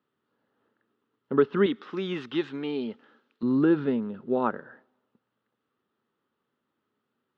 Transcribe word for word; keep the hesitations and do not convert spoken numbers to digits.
Number three, please give me living water.